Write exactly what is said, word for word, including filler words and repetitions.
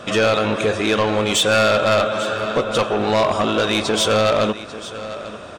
رجالا كثيرا ونساء واتقوا الله الذي تساءلون